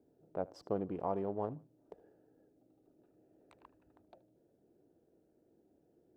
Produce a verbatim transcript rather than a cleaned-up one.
That's going to be audio one.